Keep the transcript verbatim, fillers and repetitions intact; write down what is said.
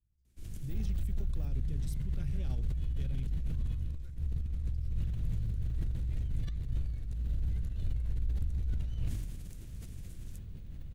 Desde que ficou claro que a disputa real era entre...